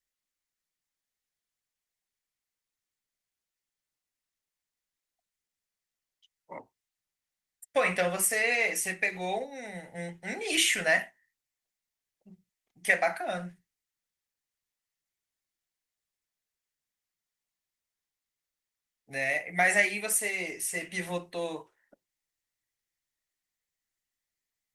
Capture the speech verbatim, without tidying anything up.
Pô, então você, você pegou um, um, um nicho, né? Que é bacana. Né? Mas aí você, você pivotou.